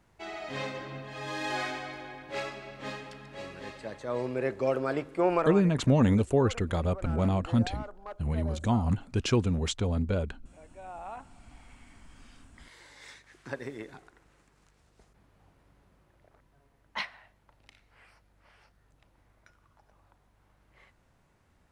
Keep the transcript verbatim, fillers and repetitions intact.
Early next morning, the forester got up and went out hunting, and when he was gone, the children were still in bed.